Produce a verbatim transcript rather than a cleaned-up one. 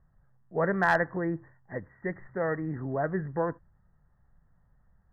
automatically at six thirty, whoever's birthday